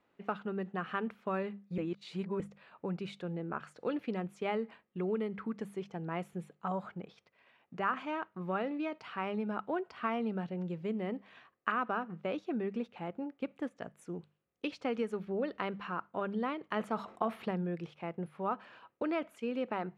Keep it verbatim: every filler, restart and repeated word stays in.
einfach nur mit einer Handvoll Yichigo isst und die Stunde machst. Und finanziell lohnen tut es sich dann meistens auch nicht. Daher wollen wir Teilnehmer und Teilnehmerinnen gewinnen, aber welche Möglichkeiten gibt es dazu? Ich stelle dir sowohl ein paar Online- als auch Offline-Möglichkeiten vor und erzähle dir beim